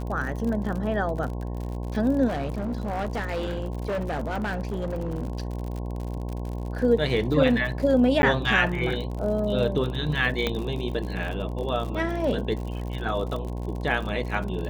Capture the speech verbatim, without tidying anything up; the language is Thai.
ขวาที่มันทำให้เราแบบทั้งเหนื่อยทั้งท้อใจจนแบบว่าบางทีมัน คือก็เห็นด้คืวอยนะคือไม่อตัยาวกงานเอทำอ่ะ งเอเอออ ตัวเนื้องานเองไม่มีปัญหาหรอกเพราะว่าใชมันมั่ นเป็นงานที่เราต้องถูกจ้างมาให้ทำอยู่แล้ว